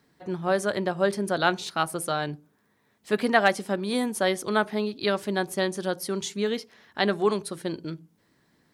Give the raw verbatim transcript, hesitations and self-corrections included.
Häuser in der Holtenser Landstraße sein. Für kinderreiche Familien sei es unabhängig ihrer finanziellen Situation schwierig, eine Wohnung zu finden.